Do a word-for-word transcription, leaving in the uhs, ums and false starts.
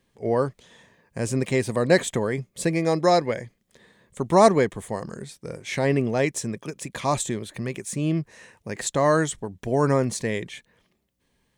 Or, as in the case of our next story, singing on Broadway. For Broadway performers, the shining lights and the glitzy costumes can make it seem like stars were born on stage.